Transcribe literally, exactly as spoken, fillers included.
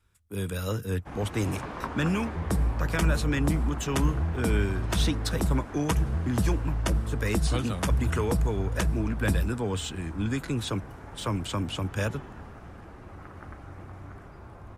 øh, været øh, vores D N A. Men nu, der kan man altså med en ny metode øh, se tre komma otte millioner år tilbage i tiden og blive klogere på alt muligt, blandt andet vores øh, udvikling som, som, som, som patte.